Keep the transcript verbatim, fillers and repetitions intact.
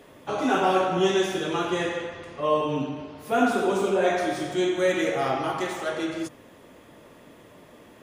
Talking about nearness to the market, um, firms would also like to situate where there are market strategies